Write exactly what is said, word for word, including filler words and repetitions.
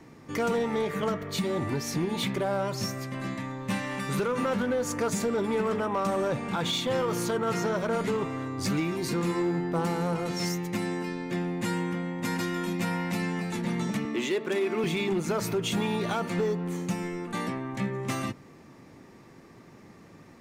Kaliny, chlapče, nesmíš krást. Zrovna dneska jsem měl na mále a šel se na zahradu s lízou pást. Že prej dlužím za stočný a byt,